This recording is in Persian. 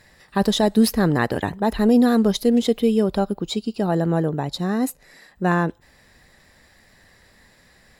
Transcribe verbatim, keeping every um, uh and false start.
حتی شاید دوست هم ندارن. بعد همه اینا انباشته میشه توی یه اتاق کوچیکی که حالا مال اون بچه است و